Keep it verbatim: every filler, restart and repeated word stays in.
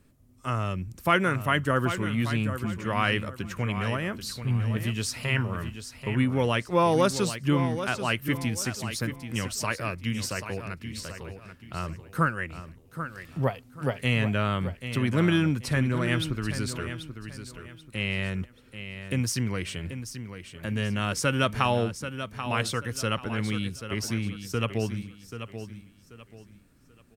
Um, five ninety-five drivers were using to drive up to twenty milliamps mm-hmm. if you just hammer them. But we were like, well, let's just do them at like fifty to sixty percent, you know, cy- uh, duty cycle, not duty cycle, um, current rating. Current rating. Right, right. And um, right. so we limited them to ten milliamps with a resistor. And in the simulation. In the simulation. And then uh, set it up how set it up how my circuit set up, and then we basically set up all the set up all the set up all the